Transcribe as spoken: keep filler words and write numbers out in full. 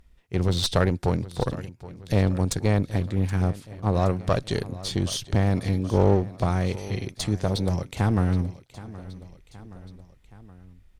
it was a starting point for me. And once again, I didn't have a lot of budget to spend and go buy a two thousand dollars camera.